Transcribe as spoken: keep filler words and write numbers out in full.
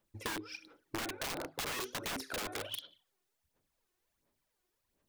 distintius, marcada per uns petits cràters.